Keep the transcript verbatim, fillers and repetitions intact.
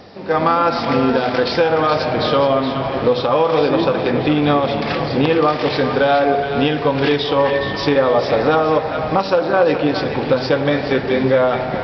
Nunca más ni las reservas, que son los ahorros de los argentinos, ni el Banco Central, ni el Congreso sea avasallado, más allá de quien circunstancialmente tenga